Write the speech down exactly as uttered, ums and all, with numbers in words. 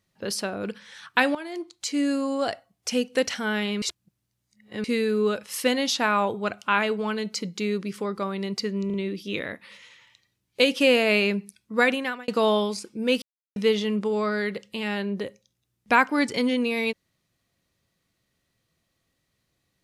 episode, I wanted to take the time to finish out what I wanted to do before going into the new year, aka writing out my goals, making a vision board, and backwards engineering